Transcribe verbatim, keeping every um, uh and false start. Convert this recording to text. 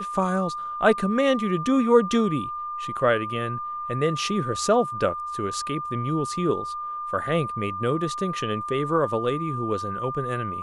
files, I command you to do your duty, she cried again, and then she herself ducked to escape the mule's heels, for Hank made no distinction in favor of a lady who was an open enemy.